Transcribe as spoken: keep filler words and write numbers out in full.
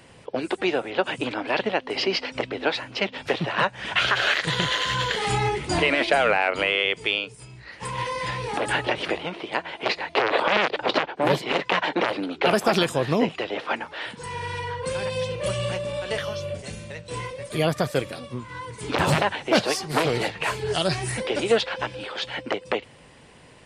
Un tupido velo y no hablar de la tesis de Pedro Sánchez, ¿verdad? ¿Quién es hablarle, Epi? Bueno, la diferencia es que está muy cerca del micrófono. Ahora estás lejos, ¿no? Del teléfono. Ahora estoy lejos. Y ahora estás cerca. Y ahora estoy muy cerca. Ahora... Queridos amigos de...